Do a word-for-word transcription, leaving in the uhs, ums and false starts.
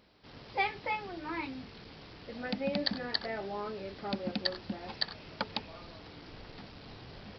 Same thing with mine. If my video's not that long, it probably uploads fast.